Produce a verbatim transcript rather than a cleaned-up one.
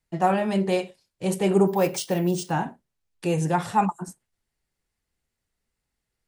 lamentablemente este grupo extremista, que es Hamas,